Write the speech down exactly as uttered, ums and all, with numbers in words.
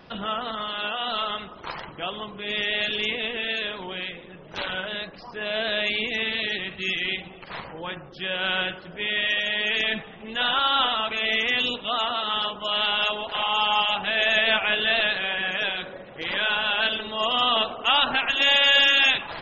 قلبي لي ودك سيدي وجت به نار الغضب وآه عليك يا الموت آه عليك